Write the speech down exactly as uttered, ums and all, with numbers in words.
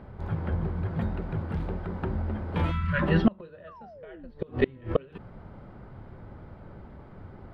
Diz uma coisa, essas cartas que eu tenho, por exemplo,